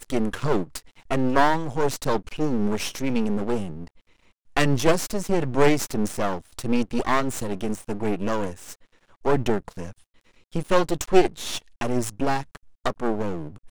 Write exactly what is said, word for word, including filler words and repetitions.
skin coat and long horsetail plume were streaming in the wind, and just as he had braced himself to meet the onset against the great Lois, or Dirkliff, he felt a twitch at his black upper robe,